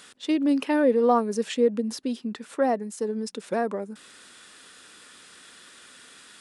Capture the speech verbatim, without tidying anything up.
She had been carried along as if she had been speaking to Fred instead of Mister Fairbrother.